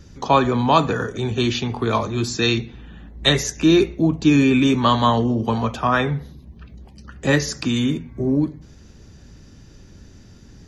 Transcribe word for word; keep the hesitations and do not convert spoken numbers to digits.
call your mother in Haitian Creole, you say, Est-ce que ou tirele maman ou? One more time. Est-ce que ou